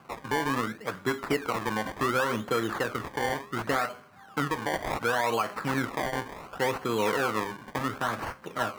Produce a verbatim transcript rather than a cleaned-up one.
building a, a big ship on the Mosquito in thirty-second floor. We've got in the vault there are like twenty-five, close to or over twenty-five uh,